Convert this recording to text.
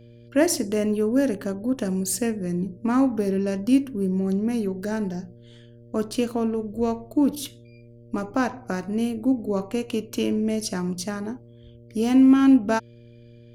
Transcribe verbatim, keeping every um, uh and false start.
President Yoweri Kaguta Museveni ma obedo ladit wi mony me Uganda ociko lugwok kuc mapatpat ni gugwokke ki tim me camo cana pien man ba